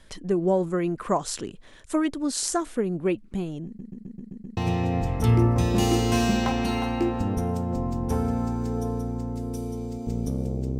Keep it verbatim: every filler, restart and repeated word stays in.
the Wolverine crossly, for it was suffering great pain.